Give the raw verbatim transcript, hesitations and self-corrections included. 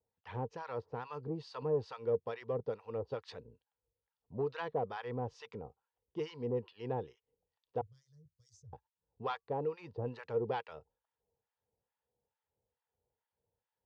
ढाँचा र सामग्री समयसँग परिवर्तन हुन सक्छन्। मुद्राका बारेमा सिक्न केही मिनेट लिनाले तपाईँलाई पैसा वा कानुनी झन्झटहरूबाट